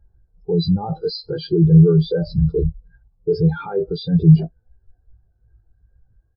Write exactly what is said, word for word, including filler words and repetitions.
was not especially diverse ethnically, with a high percentage